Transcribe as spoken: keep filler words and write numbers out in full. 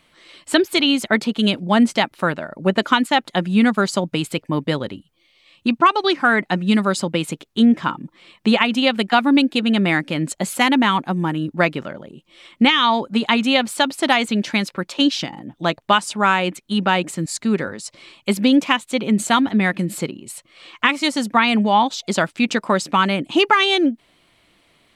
Some cities are taking it one step further with the concept of universal basic mobility. You've probably heard of universal basic income, the idea of the government giving Americans a set amount of money regularly. Now, the idea of subsidizing transportation, like bus rides, e-bikes, and scooters, is being tested in some American cities. Axios' Brian Walsh is our future correspondent. Hey, Brian.